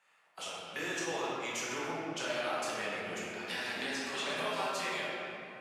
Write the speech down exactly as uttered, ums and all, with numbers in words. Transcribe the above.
Altså, ledetråden i to do, så er der aktivering.